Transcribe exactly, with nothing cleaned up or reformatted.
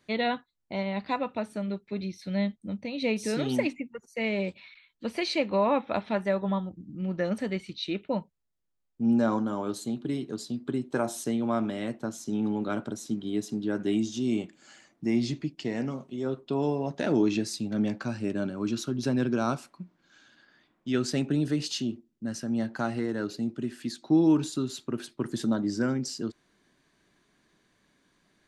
é, acaba passando por isso, né? Não tem jeito. Eu não sei Sim. se você você chegou a a fazer alguma mu- mudança desse tipo. Não, não, eu sempre, eu sempre tracei uma meta, assim, um lugar para seguir, assim, já desde, desde pequeno, e eu tô até hoje, assim, na minha carreira, né? Hoje eu sou designer gráfico, e eu sempre investi nessa minha carreira, eu sempre fiz cursos prof- profissionalizantes, eu